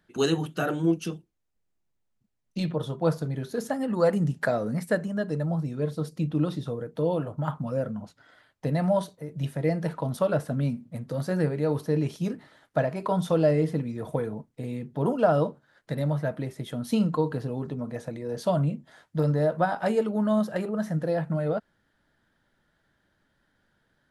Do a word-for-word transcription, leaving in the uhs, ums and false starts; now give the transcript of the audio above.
Puede gustar mucho. Y por supuesto, mire, usted está en el lugar indicado. En esta tienda tenemos diversos títulos y sobre todo los más modernos. Tenemos eh, diferentes consolas también, entonces debería usted elegir para qué consola es el videojuego. Eh, por un lado, tenemos la PlayStation cinco, que es lo último que ha salido de Sony, donde va, hay algunos, hay algunas entregas nuevas